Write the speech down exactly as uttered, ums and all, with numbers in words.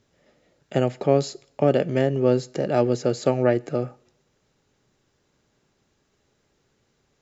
and of course all that meant was that I was a songwriter